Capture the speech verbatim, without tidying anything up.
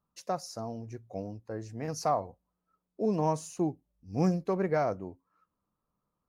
prestação de contas mensal. O nosso muito obrigado.